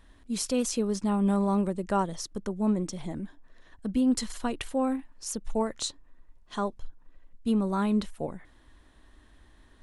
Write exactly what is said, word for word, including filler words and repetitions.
Eustacia was now no longer the goddess, but the woman to him, a being to fight for, support, help, be maligned for.